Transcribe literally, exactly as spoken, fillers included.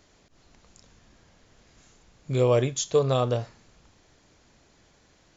говорит что надо